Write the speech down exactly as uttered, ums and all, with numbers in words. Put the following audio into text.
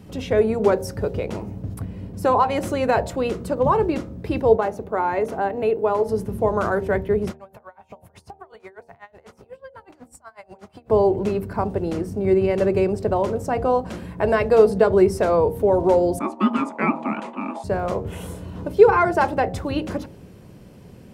to show you what's cooking. So obviously that tweet took a lot of people by surprise. Uh, Nate Wells is the former art director. He's been with Irrational for several years, and it's usually not a good sign when people leave companies near the end of a game's development cycle, and that goes doubly so for roles as well as art directors. So a few hours after that tweet,